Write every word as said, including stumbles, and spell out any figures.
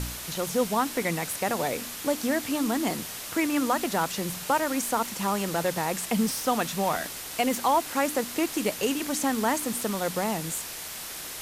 essentials you'll want for your next getaway, like European linen, premium luggage options, buttery soft Italian leather bags, and so much more. And is all priced at fifty to eighty percent less than similar brands.